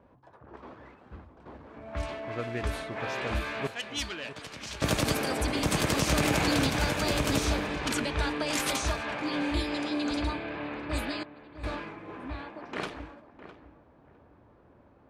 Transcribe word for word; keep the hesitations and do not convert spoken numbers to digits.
За дверью, сука, стоит. Ходи, блядь!